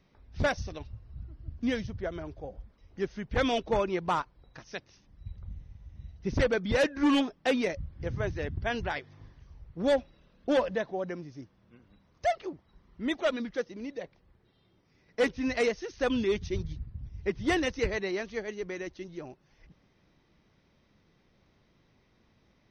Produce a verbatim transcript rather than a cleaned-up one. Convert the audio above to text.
First no, near you piano call. You free piano call near bar cassette. They say, baby, I drew a year, your friends a pen drive. Whoa, oh, deck or them to see. Thank you. Me call me trust in deck. It's in a system they change. It's yen that you had a young head, you better change on.